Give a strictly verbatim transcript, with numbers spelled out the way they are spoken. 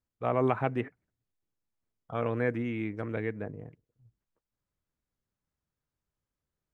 لا على الله حد يح- آه، الأغنية دي جامدة جدا يعني.